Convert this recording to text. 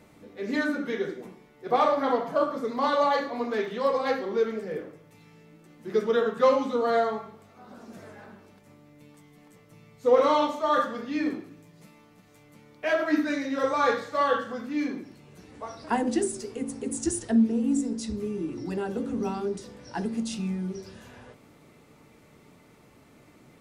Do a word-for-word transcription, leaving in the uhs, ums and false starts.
And here's the biggest one. If I don't have a purpose in my life, I'm going to make your life a living hell. Because whatever goes around. So it all starts with you. Everything in your life starts with you. I'm just, it's, it's just amazing to me when I look around, I look at you,